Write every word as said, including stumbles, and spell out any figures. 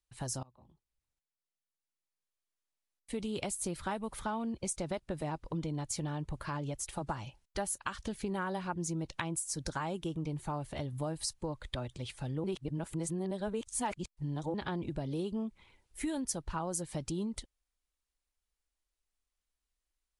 Versorgung. Für die S C Freiburg Frauen ist der Wettbewerb um den nationalen Pokal jetzt vorbei. Das Achtelfinale haben sie mit eins zu drei gegen den VfL Wolfsburg deutlich verloren. An überlegen, führen zur Pause verdient